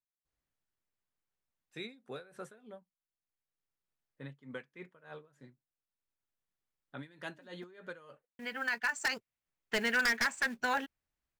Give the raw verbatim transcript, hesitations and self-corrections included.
Sí, puedes hacerlo. Tienes que invertir para algo así. A mí me encanta la lluvia, pero Tener una casa, en- tener una casa en todos